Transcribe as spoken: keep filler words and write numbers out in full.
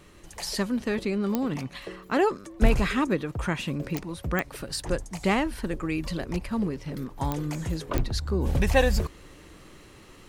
seven thirty in the morning. I don't make a habit of crashing people's breakfast, but Dev had agreed to let me come with him on his way to school.